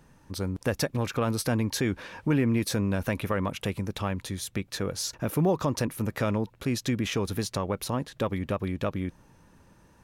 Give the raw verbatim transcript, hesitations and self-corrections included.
and their technological understanding too. William Newton, uh, thank you very much for taking the time to speak to us. Uh, for more content from the Kernel, please do be sure to visit our website, w w w